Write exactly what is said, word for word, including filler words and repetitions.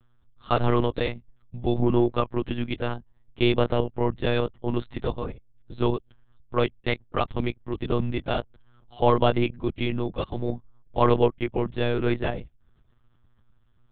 সাধাৰণতে বহু নৌকা প্ৰতিযোগিতা কেইবাটাও পৰ্যায়ত অনুষ্ঠিত হয়, য'ত প্ৰত্যেক প্ৰাথমিক প্ৰতিদ্বন্দ্বিতাত সৰ্বাধিক গতিৰ নৌকাসমূহ পৰৱৰ্তী পৰ্যায়লৈ যায়।